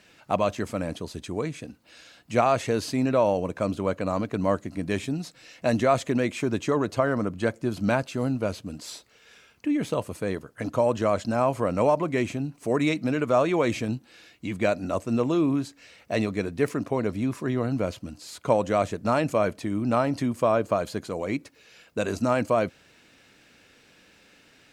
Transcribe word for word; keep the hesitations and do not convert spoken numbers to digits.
about your financial situation. Josh has seen it all when it comes to economic and market conditions, and Josh can make sure that your retirement objectives match your investments. Do yourself a favor and call Josh now for a no-obligation, forty-eight minute evaluation. You've got nothing to lose, and you'll get a different point of view for your investments. Call Josh at nine five two, nine two five, five six zero eight. That is nine five two